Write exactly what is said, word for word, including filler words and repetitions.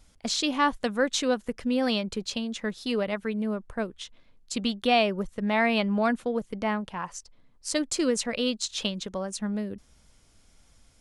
as she hath the virtue of the chameleon to change her hue at every new approach, to be gay with the merry and mournful with the downcast, so too is her age changeable as her mood.